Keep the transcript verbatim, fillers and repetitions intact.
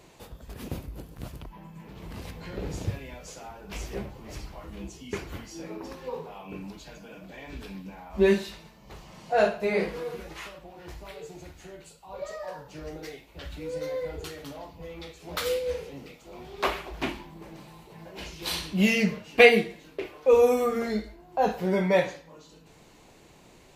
Currently standing outside of the Seattle Police Department's East Precinct, um, which has been abandoned now. Yes. Uh, there. Trump ordered thousands of troops out of Germany, accusing the country of not paying its way in NATO. You pay. Oh, up to the mess.